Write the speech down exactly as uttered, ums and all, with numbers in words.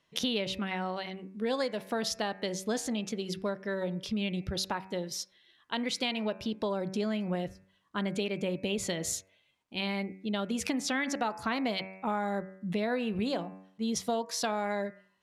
key, Ishmael. And really the first step is listening to these worker and community perspectives, understanding what people are dealing with on a day-to-day basis. And, you know, these concerns about climate are very real. These folks are